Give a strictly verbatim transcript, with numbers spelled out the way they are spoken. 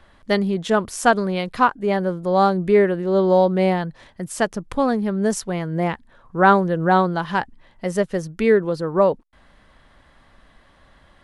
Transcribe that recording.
Then he jumped suddenly and caught the end of the long beard of the little old man, and set to pulling him this way and that, round and round the hut, as if his beard was a rope.